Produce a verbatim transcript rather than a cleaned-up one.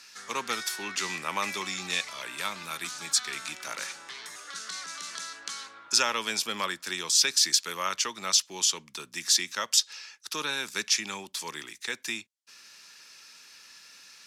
Robert Fulghum na mandolíne a ja na rytmickej gitare. Zároveň sme mali trio sexy speváčok na spôsob The Dixie Cups, ktoré väčšinou tvorili Katy,